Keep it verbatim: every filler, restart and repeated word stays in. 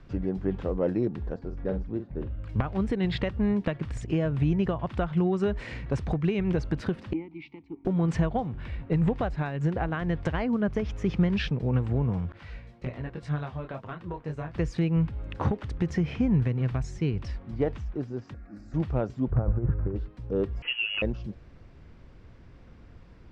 die den Winter überleben. Das ist ganz wichtig. Bei uns in den Städten, da gibt es eher weniger Obdachlose. Das Problem, das betrifft eher die Städte um uns herum. In Wuppertal sind alleine dreihundertsechzig Menschen ohne Wohnung. Der Ennepetaler Holger Brandenburg, der sagt deswegen, guckt bitte hin, wenn ihr was seht. Jetzt ist es super, super wichtig, äh, Menschen